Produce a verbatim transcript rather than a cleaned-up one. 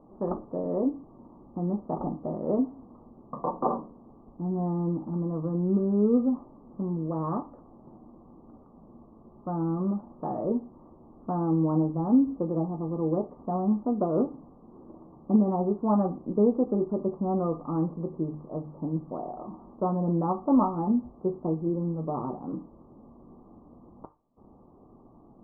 first third and the second third. And then I'm going to remove some wax from, sorry, from one of them so that I have a little wick showing for both. And then I just want to basically put the candles onto the piece of tin foil. So I'm going to melt them on just by heating the bottom.